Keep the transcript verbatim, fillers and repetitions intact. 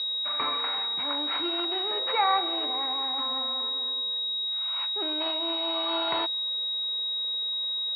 당신이 짱이라